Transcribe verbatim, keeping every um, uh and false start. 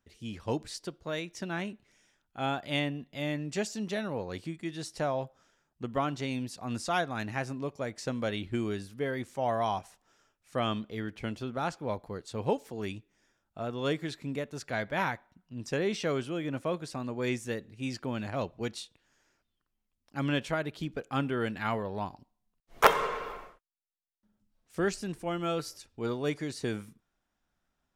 he hopes to play tonight. Uh, and and just in general, like you could just tell LeBron James on the sideline hasn't looked like somebody who is very far off from a return to the basketball court. So hopefully uh, the Lakers can get this guy back. And today's show is really going to focus on the ways that he's going to help, which I'm going to try to keep it under an hour long. First and foremost, where the Lakers have